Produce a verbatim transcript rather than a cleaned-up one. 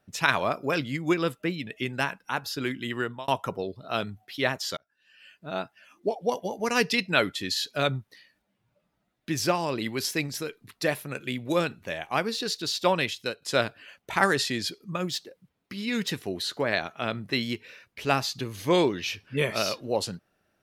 tower, well, you will have been in that absolutely remarkable um, piazza. Uh, what, what, what, what I did notice, um, bizarrely, was things that definitely weren't there. I was just astonished that uh, Paris's most beautiful square, um, the Place de Vosges, yes. uh, wasn't.